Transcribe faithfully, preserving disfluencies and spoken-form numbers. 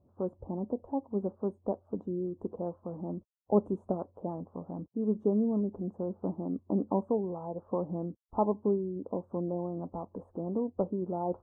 first panic attack was a first step for Ji-Woo to care for him, or to start caring for him. He was genuinely concerned for him and also lied for him, probably also knowing about the scandal, but he lied